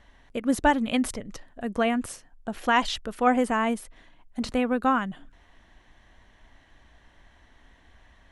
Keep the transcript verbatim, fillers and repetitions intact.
It was but an instant, a glance, a flash before his eyes, and they were gone.